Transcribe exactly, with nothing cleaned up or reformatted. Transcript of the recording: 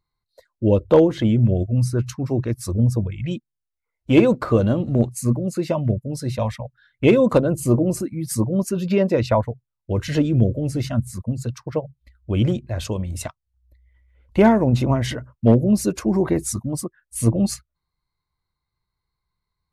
我都是以母公司出售给子公司为例，也有可能母子公司向母公司销售，也有可能子公司与子公司之间在销售，我只是以母公司向子公司出售为例来说明一下。第二种情况是母公司出售给子公司，子公司